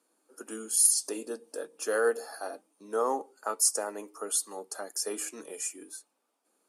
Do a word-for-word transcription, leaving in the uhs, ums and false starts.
Perdue stated that Jared had no outstanding personal taxation issues.